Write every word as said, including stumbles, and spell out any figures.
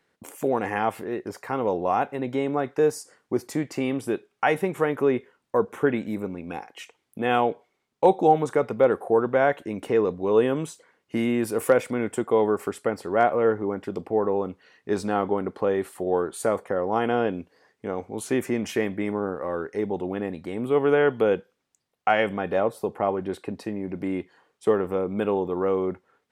four and a half is kind of a lot in a game like this with two teams that I think, frankly, are pretty evenly matched. Now, Oklahoma's got the better quarterback in Caleb Williams. He's a freshman who took over for Spencer Rattler, who entered the portal and is now going to play for South Carolina. And, you know, we'll see if he and Shane Beamer are able to win any games over there, but I have my doubts. They'll probably just continue to be sort of a middle-of-the-road